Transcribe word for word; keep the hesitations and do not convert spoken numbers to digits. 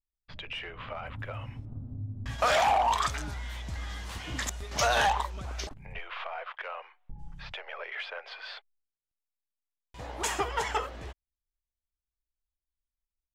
To chew five gum. New five gum. Stimulate your senses.